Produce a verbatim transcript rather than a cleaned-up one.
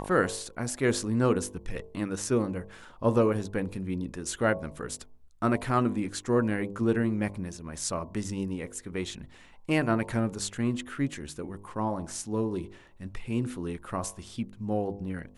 First, I scarcely noticed the pit and the cylinder, although it has been convenient to describe them first, on account of the extraordinary glittering mechanism I saw busy in the excavation, and on account of the strange creatures that were crawling slowly and painfully across the heaped mold near it.